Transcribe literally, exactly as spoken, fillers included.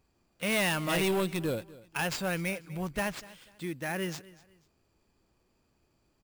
And like, anyone can do it. That's what I mean. Well, that's, dude, that is,